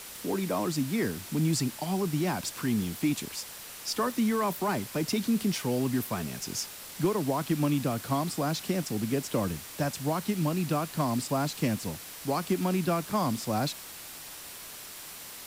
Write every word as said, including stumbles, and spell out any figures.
forty dollars a year when using all of the app's premium features. Start the year off right by taking control of your finances. Go to rocketmoney.com slash cancel to get started. That's rocketmoney.com slash cancel. rocketmoney.com slash